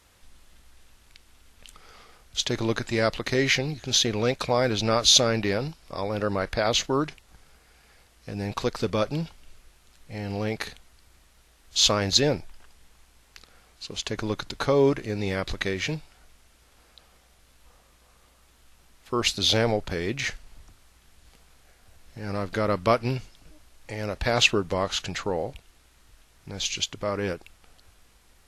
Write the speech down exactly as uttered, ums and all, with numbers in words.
Let's take a look at the application. You can see Link Client is not signed in. I'll enter my password and then click the button, and Link signs in. So let's take a look at the code in the application. First, the XAML page, and I've got a button and a password box control, and that's just about it.